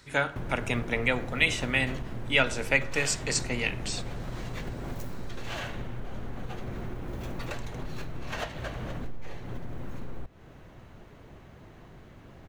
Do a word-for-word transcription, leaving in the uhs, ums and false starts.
perquè en prengueu coneixement i als efectes escaients.